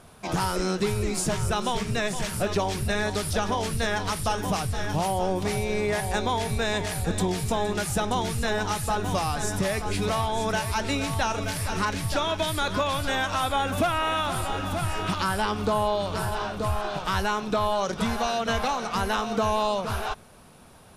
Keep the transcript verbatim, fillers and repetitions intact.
تلدی زمانه جان دو جهان اول فصل حامی امام طوفان زمان اول فصل تکرار علی در هر جا و مکان اول فصل علمدار علمدار دیوانگان علمدار